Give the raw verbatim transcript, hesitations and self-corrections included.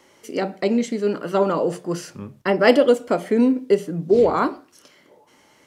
Ja, eigentlich wie so ein Saunaaufguss. Hm. Ein weiteres Parfüm ist Boa.